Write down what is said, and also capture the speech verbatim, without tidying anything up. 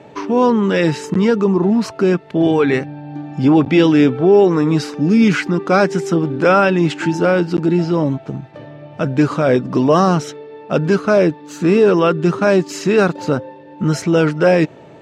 пшенное снегом русское поле. Его белые волны неслышно катятся вдали и исчезают за горизонтом. Отдыхает глаз, отдыхает тело, отдыхает сердце, наслаждаясь